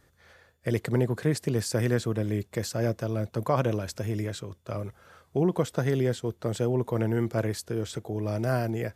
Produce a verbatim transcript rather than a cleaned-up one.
Eli me niin kuin kristillisessä hiljaisuuden liikkeessä ajatellaan, että on kahdenlaista hiljaisuutta. On ulkoista hiljaisuutta, on se ulkoinen ympäristö, jossa kuullaan ääniä.